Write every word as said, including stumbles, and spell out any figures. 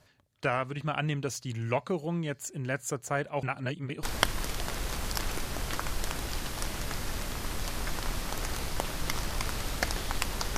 Da würde ich mal annehmen, dass die Lockerung jetzt in letzter Zeit auch nach einer E-Mail...